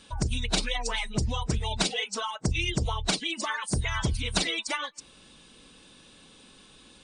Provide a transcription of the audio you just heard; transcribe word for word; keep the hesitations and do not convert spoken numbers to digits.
You can realize the what we gon' play, God. You won't be right, I'll stop, get big out.